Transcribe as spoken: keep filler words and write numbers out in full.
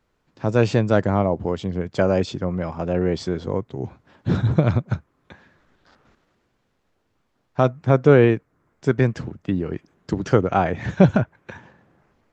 他在现在跟他老婆的薪水加在一起都没有他在瑞士的时候多。他他对这片土地有独特的爱。